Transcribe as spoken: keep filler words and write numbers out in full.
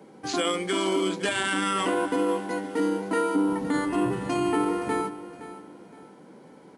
Sun goes down.